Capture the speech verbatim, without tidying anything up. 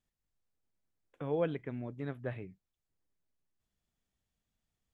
هو اللي كان مودينا في داهية.